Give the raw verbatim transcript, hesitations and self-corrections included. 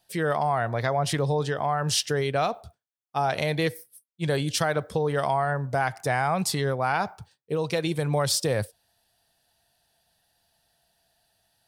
your arm. Like I want you to hold your arm straight up. Uh, and if, you know, you try to pull your arm back down to your lap, it'll get even more stiff.